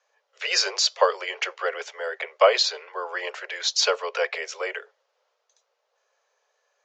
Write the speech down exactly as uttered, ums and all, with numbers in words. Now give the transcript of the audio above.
Wisents, partly interbred with American bison, were reintroduced several decades later.